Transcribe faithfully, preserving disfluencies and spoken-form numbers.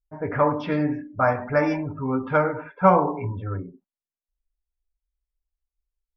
the coaches by playing through a turf toe injury.